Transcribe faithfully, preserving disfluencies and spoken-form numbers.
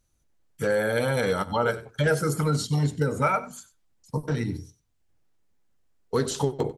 É, agora, essas transições pesadas são terríveis. Oi, desculpa.